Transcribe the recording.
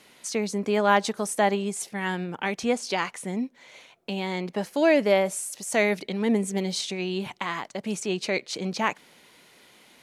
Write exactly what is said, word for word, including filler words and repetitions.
Masters in Theological Studies from R T S Jackson, and before this served in women's ministry at a P C A church in Jackson.